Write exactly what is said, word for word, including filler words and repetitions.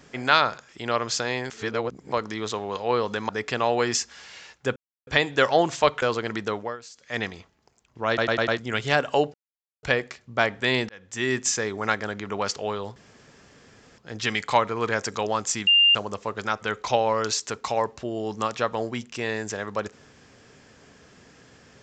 not. You know what I'm saying? Fill that with fuck the U S over with oil. They they can always depend. Their own fuck sales are gonna be their worst enemy, right? I, I, you know, he had OPEC back then that did say we're not gonna give the West oil, and Jimmy Carter literally had to go on T V. Some motherfuckers, not their cars, to carpool, not drive on weekends, and everybody.